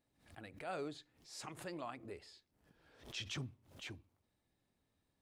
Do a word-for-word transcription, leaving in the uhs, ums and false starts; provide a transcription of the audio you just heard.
And it goes something like this. Chum, chum.